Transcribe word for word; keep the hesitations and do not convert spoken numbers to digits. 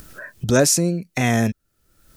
blessing and